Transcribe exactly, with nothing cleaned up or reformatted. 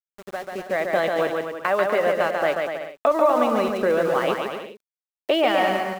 the best speaker I feel like would, I would say that that's like overwhelmingly true in life. And